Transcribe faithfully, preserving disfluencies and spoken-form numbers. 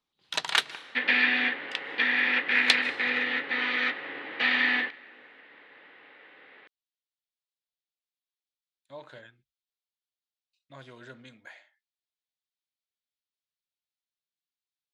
OK，那就认命呗。